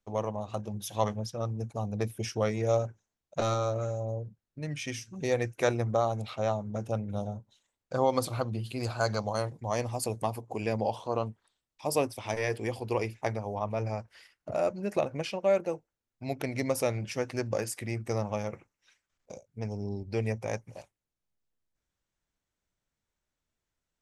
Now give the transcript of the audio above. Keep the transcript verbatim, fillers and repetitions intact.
بره مع حد من صحابي مثلا، نطلع نلف شوية، آه نمشي شوية، نتكلم بقى عن الحياة عامة. آه، هو مثلا حابب يحكي لي حاجة معينة معينة حصلت معاه في الكلية مؤخرا، حصلت في حياته، ياخد رأيي في حاجة هو عملها. آه بنطلع نتمشى نغير جو. ممكن نجيب مثلا شوية لب آيس كريم كده، نغير من الدنيا بتاعتنا.